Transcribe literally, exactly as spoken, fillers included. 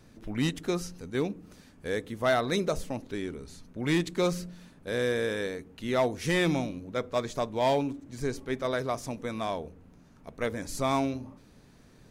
políticas, entendeu? É, que vai além das fronteiras, políticas é, que algemam o deputado estadual no que diz respeito à legislação penal, à prevenção.